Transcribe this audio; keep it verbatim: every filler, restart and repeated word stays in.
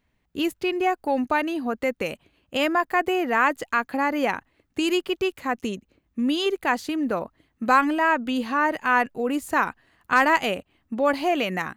East India company ᱦᱚᱛᱮᱛᱮ ᱮᱢ ᱟᱠᱟᱫᱮ ᱨᱟᱡᱽ ᱟᱠᱷᱲᱟ ᱨᱮᱭᱟᱜ ᱛᱤᱨᱤᱠᱤᱴᱤ ᱠᱷᱟᱹᱛᱤᱨ ᱢᱤᱨ ᱠᱟᱥᱤᱢ ᱫᱚ ᱵᱟᱝᱞᱟ, ᱵᱤᱦᱟᱨ ᱟᱨ ᱳᱲᱤᱥᱟ ᱟᱲᱟᱜ ᱮ ᱵᱚᱲᱦᱮ ᱞᱮᱱᱟ ᱾